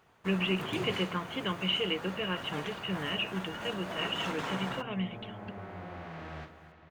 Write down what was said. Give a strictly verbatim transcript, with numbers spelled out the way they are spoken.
L'objectif était ainsi d'empêcher les opérations d'espionnage ou de sabotage sur le territoire américain.